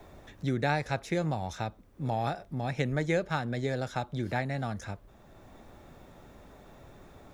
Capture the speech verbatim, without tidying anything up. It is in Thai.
อยู่ได้ครับเชื่อหมอครับหมอหมอเห็นมาเยอะผ่านมาเยอะแล้วครับอยู่ได้แน่นอนครับ